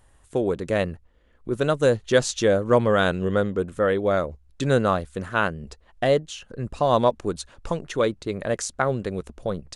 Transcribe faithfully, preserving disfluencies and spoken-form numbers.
Forward again. With another gesture Romoran remembered very well, dinner knife in hand, edge and palm upwards, punctuating and expounding with the point.